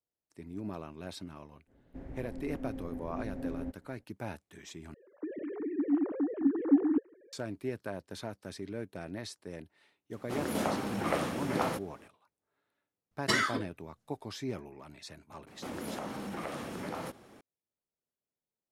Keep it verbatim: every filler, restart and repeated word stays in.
Jumalan läsnäolon, herätti epätoivoa ajatella, että kaikki päättyisi jo. Sain tietää, että saattaisi löytää nesteen, joka jättäisi monella vuodella. Päätin paneutua koko sielullani sen valmistumiseen.